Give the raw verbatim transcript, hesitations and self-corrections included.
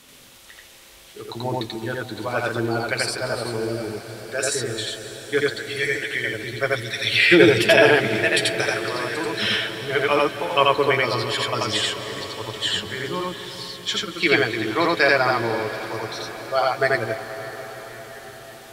Eu conto direto de várias animais, peças de telefone, peças... Eu akkor még az is, az is, ott is sopézott. És akkor kimentünk Rotterdamból, ott megvetett